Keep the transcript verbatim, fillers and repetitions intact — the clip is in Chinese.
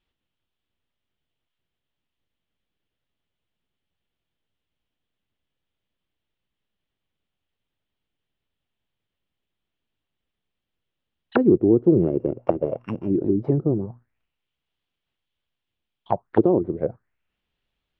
它有多重来着？大概有有有一千克吗？好，不到是不是？